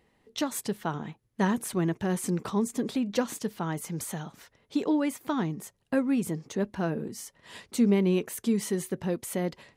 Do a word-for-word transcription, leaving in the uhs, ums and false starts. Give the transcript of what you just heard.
Justify. That's when a person constantly justifies himself. He always finds a reason to oppose. Too many excuses, the Pope said,